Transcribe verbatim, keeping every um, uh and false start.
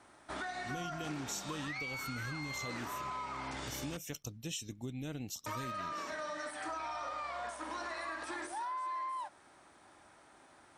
ما يلا نمسلاي-d ɣef Mhenni Xalifi, atnaf iqeddac deg unnar n teqbaylit.